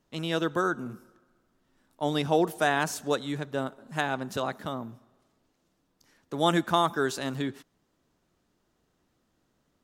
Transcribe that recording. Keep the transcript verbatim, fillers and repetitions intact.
any other burden. Only hold fast what you have done have until I come. The one who conquers and who